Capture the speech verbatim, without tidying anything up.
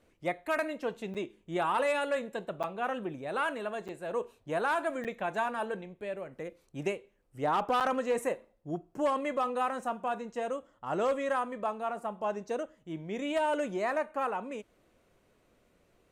ఎక్కడి నుంచి వచ్చింది ఈ ఆలయాల్లో ఇంతంత బంగారాలు వీళ్ళు ఎలా నిల్వ చేశారు, ఎలాగ వీళ్ళు ఖజానాల్లో నింపారు అంటే ఇదే వ్యాపారం చేసే ఉప్పు అమ్మి బంగారం సంపాదించారు, అలోవీరా అమ్మి బంగారం సంపాదించారు, ఈ మిరియాలు ఏలక్కాలు అమ్మి